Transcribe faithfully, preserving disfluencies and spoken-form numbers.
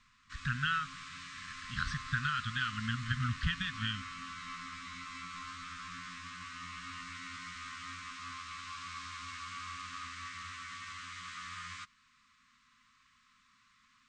קטנה, יחסית קטנה, אתה יודע, אבל ומלוכדת ו...